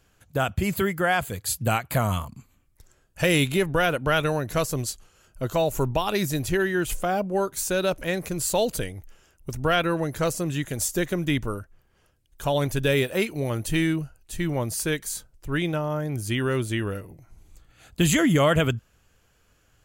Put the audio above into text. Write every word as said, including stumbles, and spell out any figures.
dot p three graphics dot com. Hey, give Brad at Brad Irwin Customs a call for bodies, interiors, fab work, setup, and consulting. With Brad Irwin Customs, you can stick them deeper. Call him today at eight one two, two one six, three nine zero zero. Does your yard have a